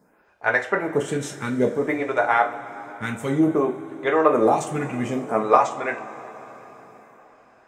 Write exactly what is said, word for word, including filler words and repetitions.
unexpected questions, and we are putting into the app, and for you to get out of the last minute revision and last minute